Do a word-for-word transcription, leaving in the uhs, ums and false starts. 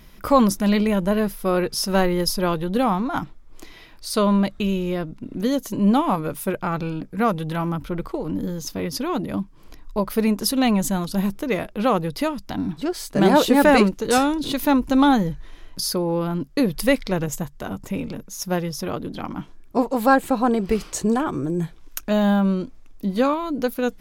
konstnärlig ledare för Sveriges radiodrama, som är vi ett nav för all radiodramaproduktion i Sveriges Radio. Och för inte så länge sedan så hette det Radioteatern. Just det, men har, tjugofemte, ja, tjugofemte maj så utvecklades detta till Sveriges radiodrama. Och, och varför har ni bytt namn? Um, ja, därför att